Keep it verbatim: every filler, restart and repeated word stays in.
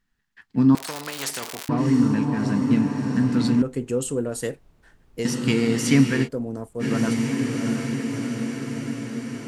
Uno come y está ocupado y no le alcanza el tiempo. Entonces lo que yo suelo hacer es que siempre le tomo una foto a las